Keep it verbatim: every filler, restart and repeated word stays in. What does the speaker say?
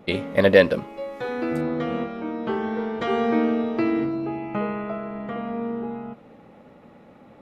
An addendum.